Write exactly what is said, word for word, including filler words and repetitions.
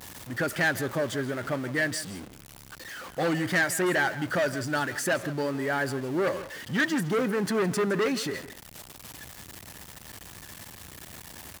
because cancel culture is going to come against you. Oh, you can't say that because it's not acceptable in the eyes of the world. You just gave into intimidation.